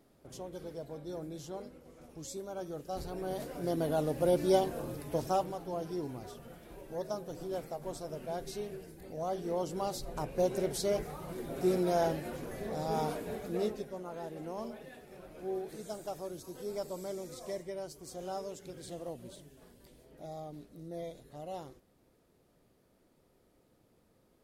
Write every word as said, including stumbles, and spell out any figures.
Και Παιδιαποντίων Νήσων, που σήμερα γιορτάσαμε με μεγαλοπρέπεια το θαύμα του Αγίου μας, όταν το χίλια επτακόσια δεκαέξι ο Άγιος μας απέτρεψε την α, α, νίκη των Αγαρινών, που ήταν καθοριστική για το μέλλον της Κέρκυρας, της Ελλάδος και της Ευρώπης. Α, με χαρά